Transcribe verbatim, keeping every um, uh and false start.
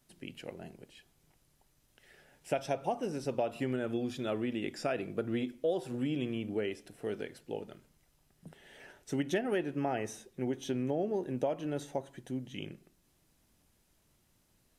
speech or language. Such hypotheses about human evolution are really exciting, but we also really need ways to further explore them. So we generated mice in which the normal endogenous F O X P two gene